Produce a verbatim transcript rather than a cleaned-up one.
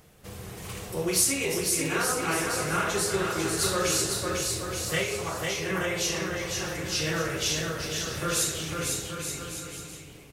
What we see is we see the Ammonites are not just going through dispersions. They are generation after generation persecuted.